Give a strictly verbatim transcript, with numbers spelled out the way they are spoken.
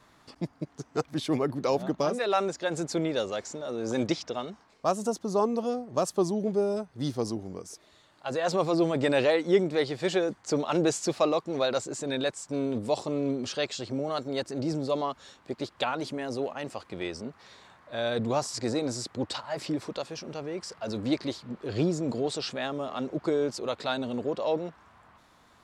Habe ich schon mal gut aufgepasst. Ja, an der Landesgrenze zu Niedersachsen, also wir sind dicht dran. Was ist das Besondere? Was versuchen wir? Wie versuchen wir es? Also erstmal versuchen wir generell irgendwelche Fische zum Anbiss zu verlocken, weil das ist in den letzten Wochen, Schrägstrich Monaten, jetzt in diesem Sommer wirklich gar nicht mehr so einfach gewesen. Äh, du hast es gesehen, es ist brutal viel Futterfisch unterwegs, also wirklich riesengroße Schwärme an Uckels oder kleineren Rotaugen.